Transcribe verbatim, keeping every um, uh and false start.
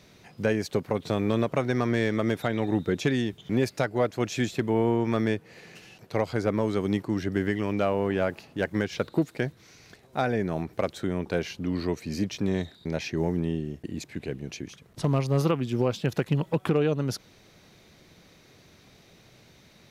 Daje sto procent. No naprawdę mamy, mamy fajną grupę, czyli nie jest tak łatwo oczywiście, bo mamy trochę za mało zawodników, żeby wyglądało jak, jak mecz siatkówkę, ale no, pracują też dużo fizycznie na siłowni i z piłkami oczywiście. Co można zrobić właśnie w takim okrojonym